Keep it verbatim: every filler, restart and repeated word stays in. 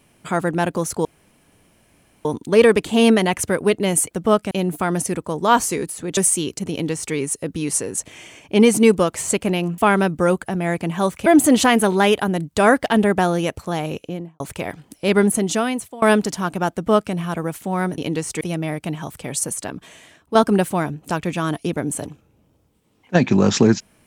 Harvard Medical School, later became an expert witness in the book in pharmaceutical lawsuits, which seat to the industry's abuses. In his new book, Sickening Pharma Broke American Healthcare, Abramson shines a light on the dark underbelly at play in healthcare. Abramson joins Forum to talk about the book and how to reform the industry, the American healthcare system. Welcome to Forum, Doctor John Abramson. Thank you, Leslie. It's